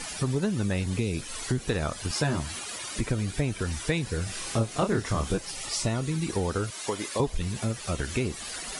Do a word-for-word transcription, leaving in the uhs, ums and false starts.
From within the main gate drifted out the sound, becoming fainter and fainter, of other trumpets sounding the order for the opening of other gates.